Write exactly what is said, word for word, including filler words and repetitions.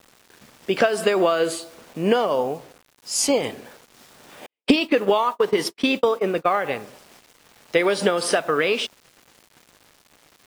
because there was no sin. He could walk with his people in the garden. There was no separation.